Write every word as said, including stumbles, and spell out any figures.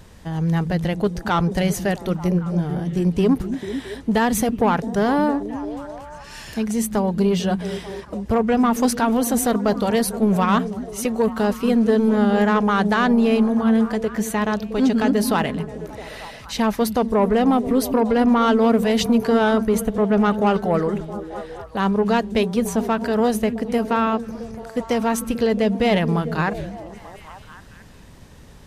Ne-am petrecut cam trei sferturi din, din timp, dar se poartă, există o grijă. Problema a fost că am vrut să sărbătoresc cumva, sigur că fiind în Ramadan, ei nu mănâncă decât seara după ce cade soarele. Și a fost o problemă, plus problema lor veșnică este problema cu alcoolul. L-am rugat pe ghid să facă rost de câteva, câteva sticle de bere măcar,